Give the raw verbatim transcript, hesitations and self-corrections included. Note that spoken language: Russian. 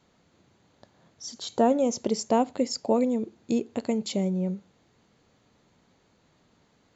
сочетание с приставкой с корнем и окончанием